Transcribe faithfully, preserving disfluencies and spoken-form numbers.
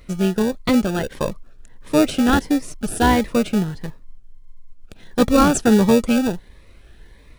legal, and delightful. Fortunatus beside Fortunata. Applause from the whole table.